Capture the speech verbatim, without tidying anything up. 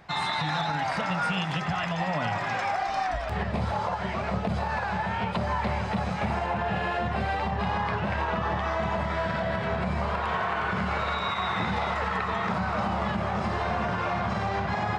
To number seventeen, Ja'Kai Malloy.